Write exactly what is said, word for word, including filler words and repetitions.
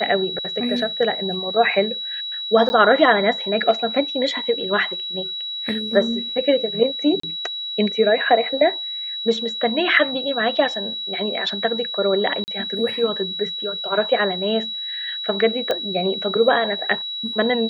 قوي، بس ايوه اكتشفت لا ان الموضوع حلو، وهتتعرفي على ناس هناك اصلا، فانت مش هتبقي لوحدك هناك. بس ايوه فكره ان انت انت رايحه رحله، مش مستنيه حد يجي معاكي عشان يعني عشان تاخدي القرار، لا انت هتروحي وهتتبسطي وهتتعرفي على ناس. فبجد ت- يعني تجربه انا اتمنى ان